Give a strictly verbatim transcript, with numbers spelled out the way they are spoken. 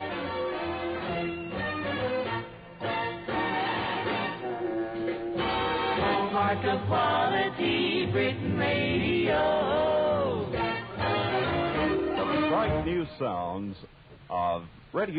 Mark of quality, Britain Radio. The bright new sounds of radio.